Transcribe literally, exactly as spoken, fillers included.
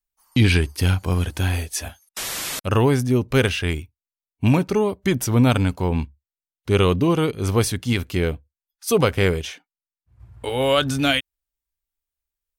І життя повертається. Розділ перший. Метро під Свинарником. Теодори з Васюківки. Собакевич. От знай...